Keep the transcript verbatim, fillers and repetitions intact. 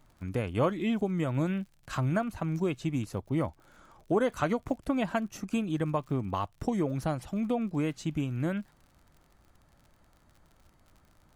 근데 열일곱 명은 강남 삼 구에 집이 있었고요. 올해 가격 폭등의 한 축인 이른바 그 마포, 용산, 성동구에 집이 있는